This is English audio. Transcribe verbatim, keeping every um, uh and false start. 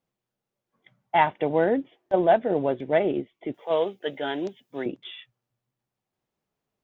Afterwards, the lever was raised to close the gun's breech.